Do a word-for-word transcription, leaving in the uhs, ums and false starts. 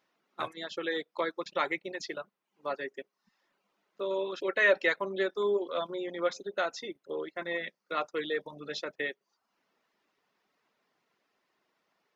আমি আসলে কয়েক বছর আগে কিনেছিলাম বাজাইতে। তো ওটাই আর কি, এখন যেহেতু আমি ইউনিভার্সিটিতে আছি তো এখানে রাত হইলে বন্ধুদের সাথে।